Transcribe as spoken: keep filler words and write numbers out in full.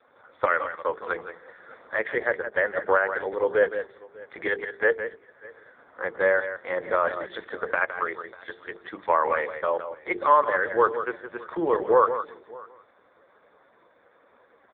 Sorry about focusing. I actually had to bend the bracket a little bit to get it to fit right there, and uh, it's just because the back brace is just it's too far away. So it's on there. It works. This, this cooler works.